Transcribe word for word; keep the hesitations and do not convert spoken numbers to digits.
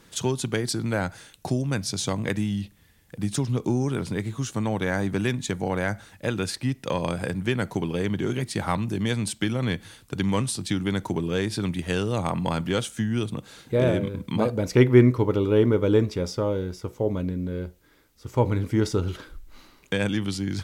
tråde tilbage til den der Koeman-sæson. Er det i, er det i to tusind og otte eller sådan? Jeg kan ikke huske, hvornår det er i Valencia, hvor det er alt er skidt, og han vinder Copa del Rey, men det er jo ikke rigtig ham. Det er mere sådan spillerne, der demonstrativt vinder Copa del Rey, selvom de hader ham, og han bliver også fyret og sådan noget. Ja, øh, man, man skal ikke vinde Copa del Rey med Valencia, så, så får man en, så får man en fyreseddel. Ja, lige præcis.